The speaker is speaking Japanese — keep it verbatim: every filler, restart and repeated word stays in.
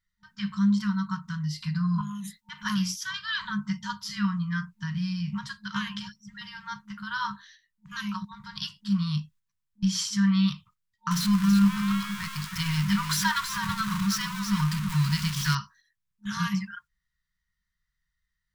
っていう感じではなかったんですけど、ああ、やっぱりいっさいぐらいになって立つようになったり、まあ、ちょっと歩きはい、始めるようになってから、なんかはい、本当に一気に一緒に遊ぶことが増えてきて、で、ろくさいの子からなんか母性本能が結構出てきた感はい。じが